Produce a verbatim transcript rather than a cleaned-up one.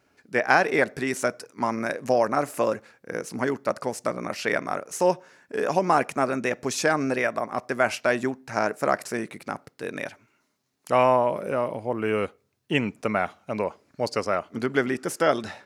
Det är elpriset man varnar för eh, som har gjort att kostnaderna skenar. Så eh, har marknaden det på känn redan att det värsta är gjort här, för aktien gick ju knappt eh, ner. Ja, jag håller ju inte med ändå, måste jag säga. Men du blev lite ställd.